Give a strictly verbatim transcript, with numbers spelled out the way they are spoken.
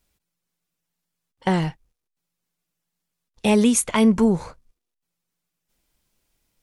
Äh. Er liest ein Buch.